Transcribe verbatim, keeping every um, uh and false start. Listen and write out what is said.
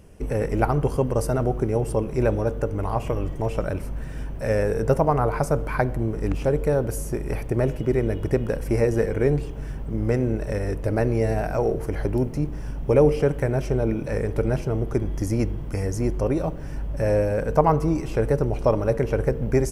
اللي عنده خبرة سنة ممكن يوصل إلى مرتب من عشرة ل اتناشر ألف. ده طبعا على حسب حجم الشركة، بس احتمال كبير انك بتبدأ في هذا الرينج من تمانية او في الحدود دي، ولو الشركة ناشونال انترناشونال ممكن تزيد بهذه الطريقة. طبعا دي الشركات المحترمة، لكن شركات بيرس